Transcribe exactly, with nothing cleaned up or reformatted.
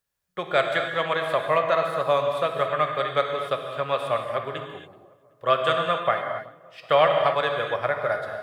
Two କାର୍ଯ୍ୟକ୍ରମରେ ସଫଳତାର ସହ ଅଂଶଗ୍ରହଣ କରିବାକୁ ସକ୍ଷମ ଷଣ୍ଢଗୁଡ଼ିକୁ ପ୍ରଜନନ ପାଇଁ ଷ୍ଟଡ୍ ଭାବରେ ବ୍ୟବହାର କରାଯାଏ।